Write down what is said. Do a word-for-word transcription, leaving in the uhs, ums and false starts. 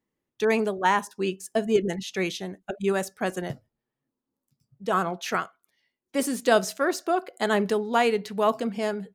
during the last weeks of the administration of U S President Donald Trump. This is Dove's first book, and I'm delighted to welcome him